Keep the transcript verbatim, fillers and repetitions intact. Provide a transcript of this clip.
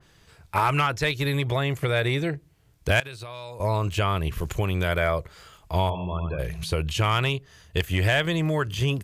I'm not taking any blame for that either. That is all on Johnny for pointing that out on Monday. So, Johnny, if you have any more jinx